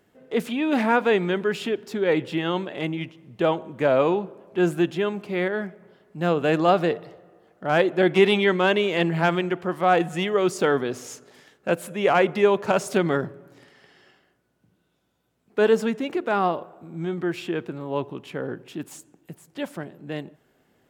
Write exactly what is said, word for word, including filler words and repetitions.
If you have a membership to a gym and you don't go, does the gym care? No, they love it, right? They're getting your money and having to provide zero service. That's the ideal customer. But as we think about membership in the local church, it's it's different than